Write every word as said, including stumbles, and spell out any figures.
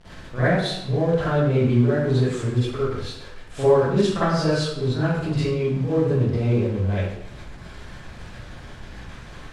Perhaps more time may be requisite for this purpose, for this process was not continued more than a day and a night.